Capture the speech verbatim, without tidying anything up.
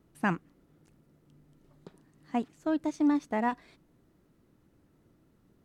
さん。はい、そういたしましたら